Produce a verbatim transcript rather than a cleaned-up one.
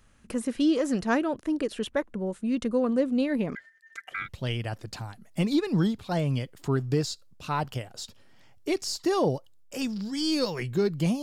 Because if he isn't, I don't think it's respectable for you to go and live near him. Played at the time. And even replaying it for this podcast, it's still a really good game.